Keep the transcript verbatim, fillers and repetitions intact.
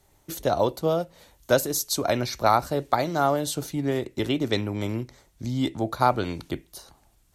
Der Autor, dass es zu einer Sprache beinahe so viele Redewendungen wie Vokabeln gibt.